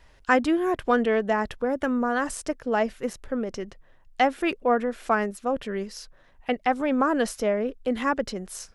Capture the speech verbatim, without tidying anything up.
I do not wonder that where the monastic life is permitted, every order finds votaries, and every monastery inhabitants.